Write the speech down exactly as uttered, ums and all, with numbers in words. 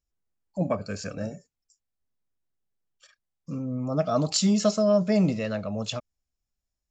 コンパクトですよね。うん、まあなんかあの小ささは便利でなんか持ち